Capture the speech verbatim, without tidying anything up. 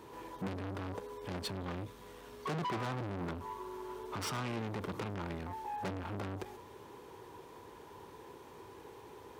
നിങ്ങൾ രാജാവായി തന്റെ പിതാവിൽ നിന്ന് ഹസായേലിന്റെ പുത്രനായ ബെൻഹദാദ്